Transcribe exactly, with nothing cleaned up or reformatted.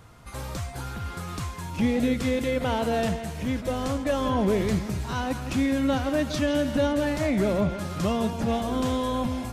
Giddy giddy mother, keep on going. I kill love each other, yo, more